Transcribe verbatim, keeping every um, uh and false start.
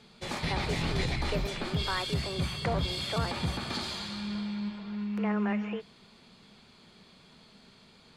That which he is given to me by using the golden sword. No mercy.